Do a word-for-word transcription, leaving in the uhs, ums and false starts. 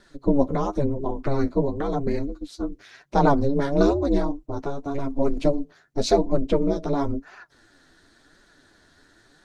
khu vực đó thì bầu trời, khu vực đó là biển, ta làm những mảng lớn với nhau và ta ta làm hình chung, và sau hình chung đó ta làm